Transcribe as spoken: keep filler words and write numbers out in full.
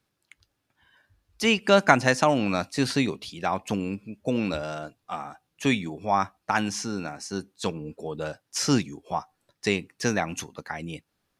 这个刚才少龙呢就是有提到中共的啊、呃、最优化，但是呢是中国的次优化，这这两组的概念。